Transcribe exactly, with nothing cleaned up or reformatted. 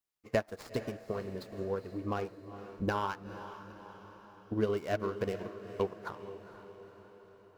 think that's a sticking point in this war that we might not really ever have been able to overcome.